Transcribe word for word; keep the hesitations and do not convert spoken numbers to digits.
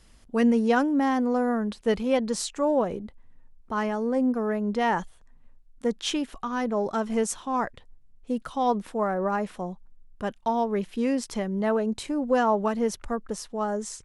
When the young man learned that he had destroyed, by a lingering death, the chief idol of his heart, he called for a rifle, but all refused him, knowing too well what his purpose was.